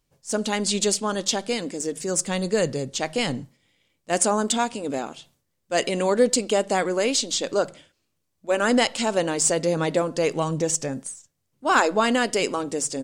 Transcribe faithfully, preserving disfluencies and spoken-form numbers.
Sometimes you just want to check in because it feels kind of good to check in. That's all I'm talking about. But in order to get that relationship, look, when I met Kevin, I said to him, I don't date long distance. Why? Why not date long distance?